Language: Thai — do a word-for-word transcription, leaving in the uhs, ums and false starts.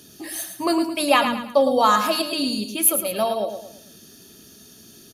มึงเตรียมตัวให้ดีที่สุดในโลก